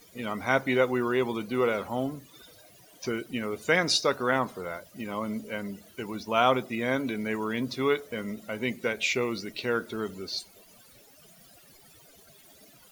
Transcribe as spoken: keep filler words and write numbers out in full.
you know, I'm happy that we were able to do it at home. To, you know, the fans stuck around for that, you know, and, and it was loud at the end and they were into it. And I think that shows the character of this